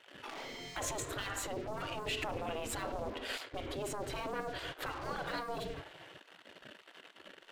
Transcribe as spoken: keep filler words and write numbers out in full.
Es ist dreizehn Uhr im Studio Lisa Roth. Mit diesen Themen verurteilen